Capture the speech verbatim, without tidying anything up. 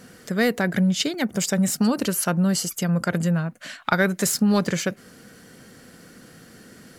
ТВ — это ограничение, потому что они смотрят с одной системы координат. А когда ты смотришь